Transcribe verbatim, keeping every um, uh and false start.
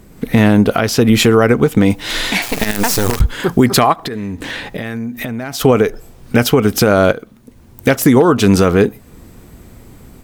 And I said, you should write it with me. And so we talked, and and and that's what it that's what it's uh that's the origins of it.